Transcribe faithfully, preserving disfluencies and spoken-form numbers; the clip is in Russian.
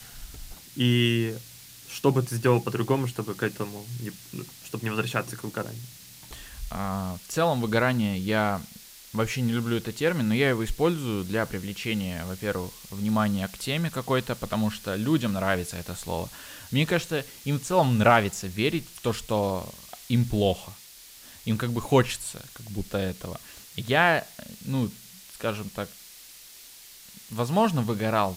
И что бы ты сделал по-другому, чтобы к этому, не, чтобы не возвращаться к выгоранию? А, в целом выгорание я вообще не люблю этот термин, но я его использую для привлечения, во-первых, внимания к теме какой-то, потому что людям нравится это слово. Мне кажется, им в целом нравится верить в то, что им плохо. Им как бы хочется как будто этого. Я, ну, скажем так, возможно, выгорал